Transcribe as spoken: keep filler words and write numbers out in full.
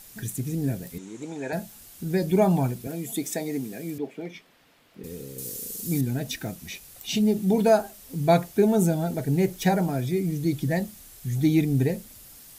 kırk sekiz milyarda elli yedi milyara ve duran varlıklarına yüz seksen yedi milyara yüz doksan üç e, milyona çıkartmış. Şimdi burada baktığımız zaman bakın net kar marjı yüzde ikiden yüzde yirmi bire